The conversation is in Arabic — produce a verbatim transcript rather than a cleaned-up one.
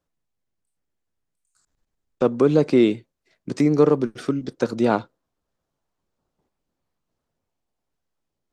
طب بقول لك ايه، بتيجي نجرب الفول بالتخديعة؟